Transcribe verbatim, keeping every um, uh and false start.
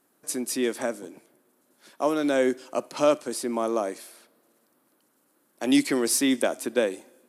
certainty of heaven. I want to know a purpose in my life. And you can receive that today.